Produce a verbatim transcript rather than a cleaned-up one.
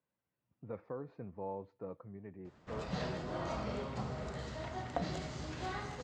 The first involves the community experiment.